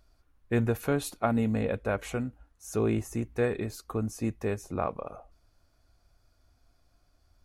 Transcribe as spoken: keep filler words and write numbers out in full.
In the first anime adaptation, Zoisite is Kunzite's lover.